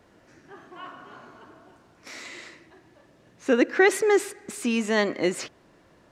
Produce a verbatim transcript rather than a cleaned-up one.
So the Christmas season is